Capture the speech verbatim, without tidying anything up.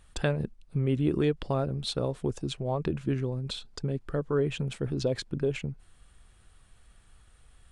Tennant immediately applied himself with his wonted vigilance to make preparations for his expedition.